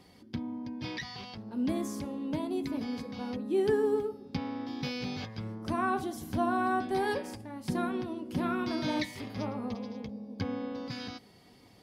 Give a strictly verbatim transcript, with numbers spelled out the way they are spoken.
I miss so many things about you. Clouds just flood the sky, sun won't come unless you call.